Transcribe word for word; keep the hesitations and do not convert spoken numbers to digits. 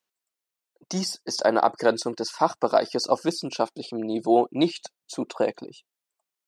Dies ist einer Abgrenzung des Fachbereiches auf wissenschaftlichem Niveau nicht zuträglich.